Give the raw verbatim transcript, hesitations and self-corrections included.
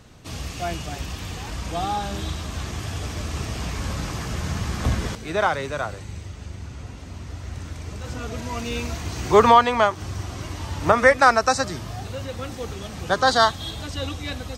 Fine fine bye. इधर आ रहे इधर आ रहे। Good morning. Good morning ma'am. Ma'am wait ना, नताशा जी, नताशा,